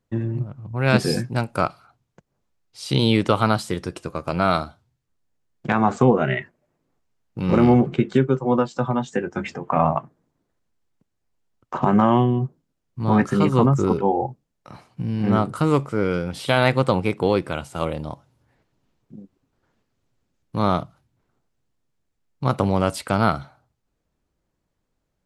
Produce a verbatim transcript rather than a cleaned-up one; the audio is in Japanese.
えー、俺はし、だって、なんか、親友と話してる時とかかな。いや、まあそうだね。うん。俺も結局友達と話してる時とか、かな。まあまあ、家別に話すこと族、を、うん、まあ、うん。家族知らないことも結構多いからさ、俺の。まあ、まあ友達かな。